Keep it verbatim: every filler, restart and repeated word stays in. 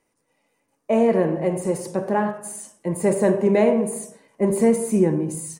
Eran en ses patratgs, en ses sentiments, en ses siemis.